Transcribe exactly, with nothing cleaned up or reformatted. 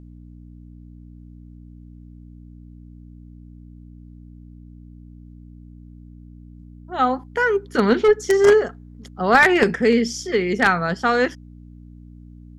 哦，但怎么说，其实偶尔也可以试一下嘛，稍微